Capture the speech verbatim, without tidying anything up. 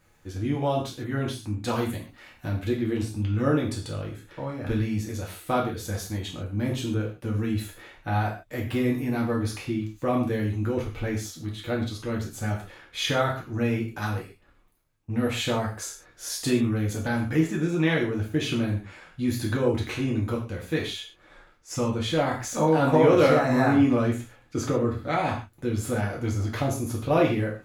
Is if you want, if you're interested in diving, and particularly if you're interested in learning to dive, oh, yeah. Belize is a fabulous destination. I've mentioned the, the reef. Uh, again, in Ambergris Caye, from there you can go to a place which kind of describes itself, Shark Ray Alley. Nurse sharks, stingrays abound. Basically, this is an area where the fishermen used to go to clean and gut their fish. So the sharks oh, and course, the other yeah, marine yeah. life discovered, ah, there's uh, there's a constant supply here.